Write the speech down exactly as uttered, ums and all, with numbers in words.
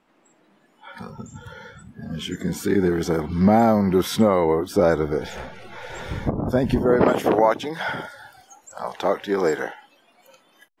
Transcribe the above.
As you can see, there is a mound of snow outside of it. Thank you very much for watching. I'll talk to you later.